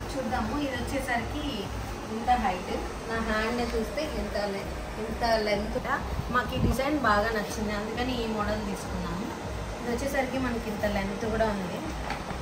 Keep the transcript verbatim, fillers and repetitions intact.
చూద్దాము. ఇది వచ్చేసరికి ఇంత హైట్, నా హ్యాండ్ చూస్తే ఎంత ఎంత లెంత్. మాకు ఈ డిజైన్ బాగా నచ్చింది, అందుకని ఈ మోడల్ తీసుకున్నాము. ఇది వచ్చేసరికి మనకి ఇంత లెంత్ కూడా ఉంది.